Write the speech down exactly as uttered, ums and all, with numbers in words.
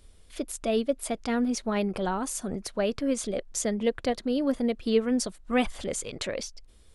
Fitzdavid set down his wine glass on its way to his lips and looked at me with an appearance of breathless interest.